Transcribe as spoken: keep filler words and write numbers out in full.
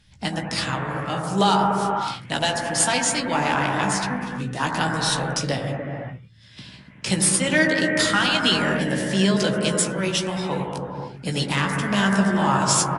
and the power of love. Now that's precisely why I asked her to be back on the show today. Considered a pioneer in the field of inspirational hope in the aftermath of loss,